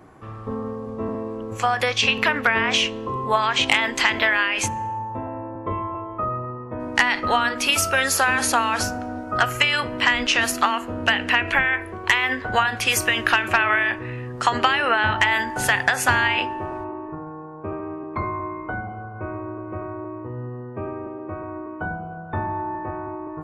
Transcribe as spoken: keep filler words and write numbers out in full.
For the chicken breast, wash and tenderize. Add one teaspoon soy sauce, a few pinches of black pepper, and one teaspoon corn flour. Combine well and set aside.